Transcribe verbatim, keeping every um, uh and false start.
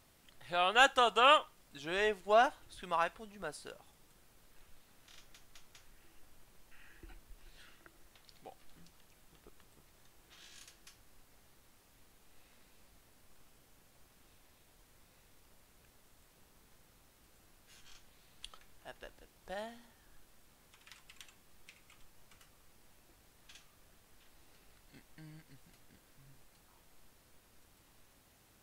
Et en attendant, je vais voir ce que m'a répondu ma soeur. Bon. Ah, bah, bah, bah.